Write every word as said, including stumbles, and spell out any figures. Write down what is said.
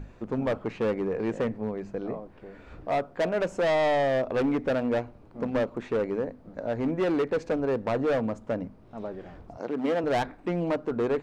ತುಂಬಾ ಖುಷಿಯಾಗಿದೆ recent movies ಅಲ್ಲಿ. ಕನ್ನಡ ರಂಗಿತರಂಗ ತುಂಬಾ ಖುಷಿಯಾಗಿದೆ. ಹಿಂದಿಯಲ್ಲಿ ಲೇಟೆಸ್ಟ್ ಅಂದ್ರೆ ಬಾಜಿರಾವ್ ಮಸ್ತಾನಿ. ಮೇನ್ ಅಂದ್ರೆ ಆಕ್ಟಿಂಗ್ ಮತ್ತು ಡೈರೆಕ್ಷನ್